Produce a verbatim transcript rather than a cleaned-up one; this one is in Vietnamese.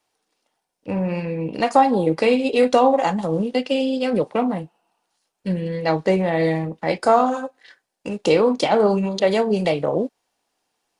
Ừm, nó có nhiều cái yếu tố nó ảnh hưởng tới cái giáo dục lắm mày. Ừm, đầu tiên là phải có, ưm, kiểu, trả lương cho giáo viên đầy đủ.